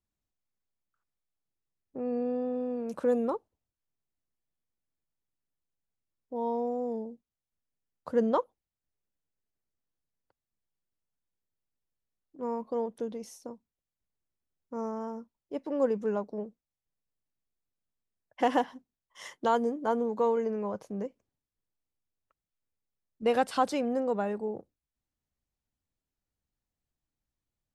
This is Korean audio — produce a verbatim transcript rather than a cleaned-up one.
음, 그랬나? 어, 그랬나? 아, 그런 옷들도 있어. 아, 예쁜 걸 입으려고. 나는? 나는 뭐가 어울리는 것 같은데? 내가 자주 입는 거 말고,